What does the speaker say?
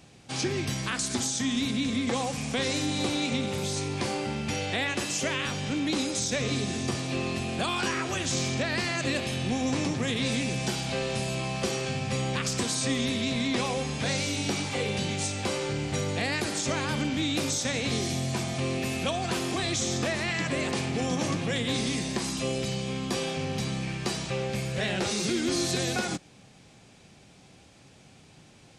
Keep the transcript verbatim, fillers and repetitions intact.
She asked to see your face, and it trapped me insane. Lord, I wish that it would rain. Asked to see your face, and it's driving me insane. Lord, I wish that it would rain. And I'm losing my